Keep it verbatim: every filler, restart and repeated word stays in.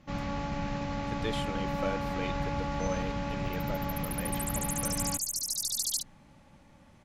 Additionally, Third Fleet could deploy in the event of a major conflict.